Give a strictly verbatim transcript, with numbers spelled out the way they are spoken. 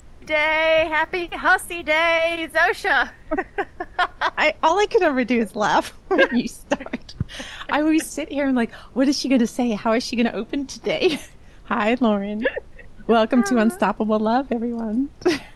day, happy hussy day, Zosha. I all I could ever do is laugh when you start. I always sit here and like, what is she going to say? How is she going to open today? Hi, Lauren. Welcome to Unstoppable Love, everyone.